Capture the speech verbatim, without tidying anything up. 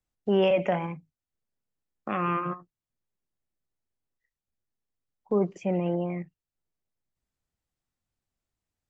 ये तो है। हाँ। कुछ नहीं है।